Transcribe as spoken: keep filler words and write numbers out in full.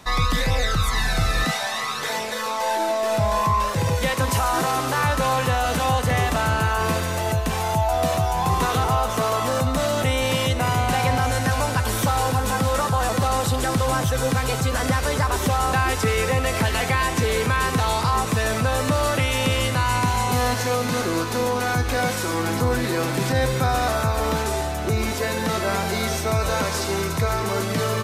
예전처럼 날 돌려줘 제발. 너가 없어 눈물이 나. 내겐 너는 악몽 같았어. 환상으로 보였어. 신경도 안 쓰고 가겠지. 난 약을 잡았어. 날 지르는 칼날 같지만 너 없음 눈물이 나. 예전으로 돌아가 손을 돌려줘 제발. 이젠 너가 있어 다시 검은 눈